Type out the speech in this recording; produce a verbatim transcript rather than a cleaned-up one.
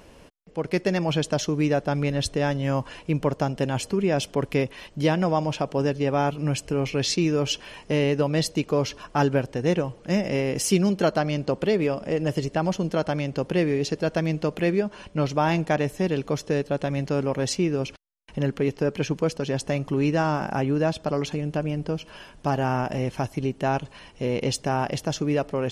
¿Por qué tenemos esta subida también este año importante en Asturias? Porque ya no vamos a poder llevar nuestros residuos eh, domésticos al vertedero ¿eh? Eh, sin un tratamiento previo. Eh, necesitamos un tratamiento previo y ese tratamiento previo nos va a encarecer el coste de tratamiento de los residuos. En el proyecto de presupuestos ya está incluida ayudas para los ayuntamientos para eh, facilitar eh, esta, esta subida progresiva.